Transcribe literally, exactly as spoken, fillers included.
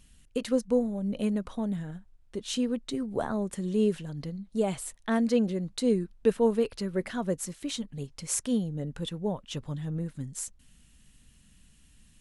It was borne in upon her that she would do well to leave London, yes, and England too, before Victor recovered sufficiently to scheme and put a watch upon her movements.